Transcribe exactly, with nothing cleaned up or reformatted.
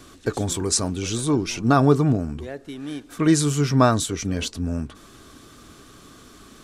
A consolação de Jesus, não a do mundo. Felizes os mansos neste mundo.